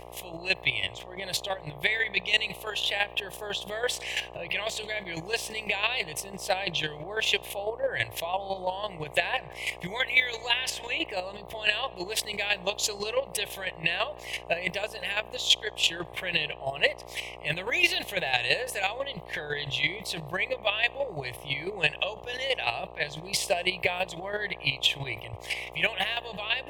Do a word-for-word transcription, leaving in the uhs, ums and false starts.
Philippians. We're going to start in the very beginning, first chapter, first verse. Uh, you can also grab your listening guide that's inside your worship folder and follow along with that. If you weren't here last week, uh, let me point out the listening guide looks a little different now. Uh, it doesn't have the scripture printed on it. And the reason for that is that I would encourage you to bring a Bible with you and open it up as we study God's Word each week. And if you don't have a Bible,